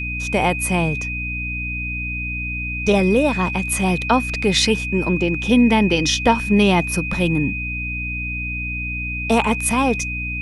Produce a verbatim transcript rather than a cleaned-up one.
Geschichte erzählt. Der Lehrer erzählt oft Geschichten, um den Kindern den Stoff näher zu bringen. Er erzählt